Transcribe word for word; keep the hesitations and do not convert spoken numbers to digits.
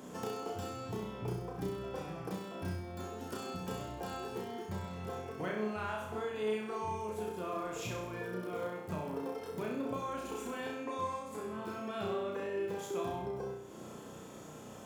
When life's pretty roses are showing their thorn, when the boisterous wind blows and I'm out in a storm,